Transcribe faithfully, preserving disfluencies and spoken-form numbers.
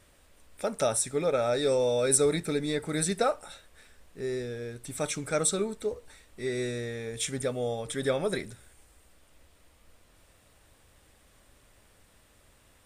Fantastico, allora io ho esaurito le mie curiosità, e ti faccio un caro saluto e ci vediamo, ci vediamo a Madrid.